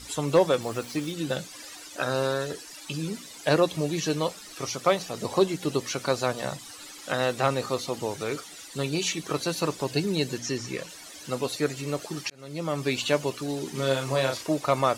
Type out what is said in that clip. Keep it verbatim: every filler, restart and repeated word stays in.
sądowe, może cywilne. I Erot mówi, że no, proszę Państwa, dochodzi tu do przekazania danych osobowych. No jeśli procesor podejmie decyzję, no bo stwierdzi, no kurczę, no nie mam wyjścia, bo tu moja spółka mat